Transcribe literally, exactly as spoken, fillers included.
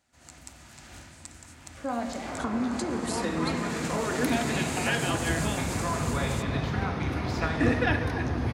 Project coming to us. We're having a time out there, huh?